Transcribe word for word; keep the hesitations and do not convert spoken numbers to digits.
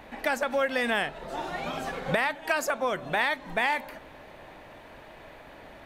का सपोर्ट लेना है, बैक का सपोर्ट, बैक बैक